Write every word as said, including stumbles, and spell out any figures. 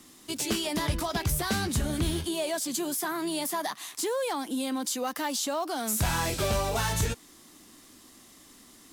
一家なり子だくさん、じゅうに家よしじゅうさん家差だ、じゅうよん家持ち若い将軍、最後は